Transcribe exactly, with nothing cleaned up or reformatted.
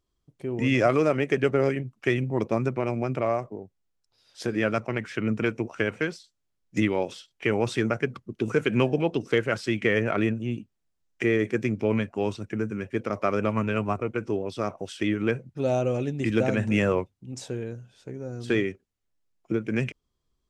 qué Y bueno. algo también que yo creo im- que es importante para un buen trabajo sería la conexión entre tus jefes y vos. Que vos sientas que tu, tu jefe, no como tu jefe así, que es alguien y- que, que te impone cosas, que le tenés que tratar de la manera más respetuosa posible Claro, alguien y le tenés distante. miedo. Sí, exactamente. Sí, le tenés